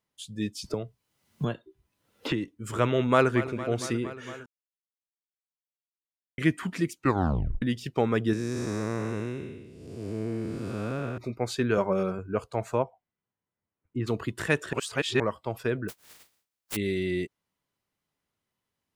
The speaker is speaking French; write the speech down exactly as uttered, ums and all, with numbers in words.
des Titans. Ouais. Qui est vraiment mal récompensé. Mal, mal, mal, mal. Malgré toute l'expérience de l'équipe en magasin, compenser leur, euh, leur temps fort. Ils ont pris très très très cher leur temps faible. Et